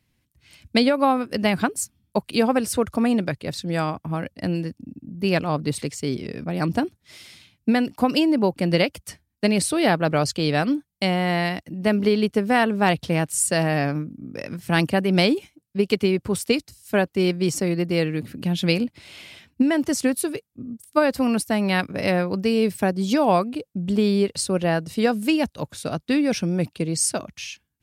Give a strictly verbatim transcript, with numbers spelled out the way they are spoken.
Men jag gav det en chans. Och jag har väldigt svårt att komma in i böcker eftersom jag har en del av dyslexi-varianten. Men kom in i boken direkt. Den är så jävla bra skriven. Eh, den blir lite väl verklighetsförankrad eh, i mig. Vilket är ju positivt för att det visar ju det, det du kanske vill. Men till slut så var jag tvungen att stänga eh, och det är för att jag blir så rädd. För jag vet också att du gör så mycket research